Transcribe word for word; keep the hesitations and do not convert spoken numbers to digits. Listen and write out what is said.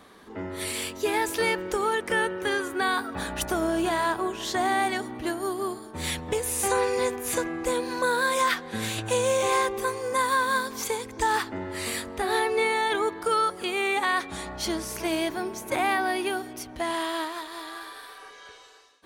Если б только ты знал, что я уже люблю. Бессонница ты моя, и это навсегда. Дай мне руку, и я счастливым сделаю тебя.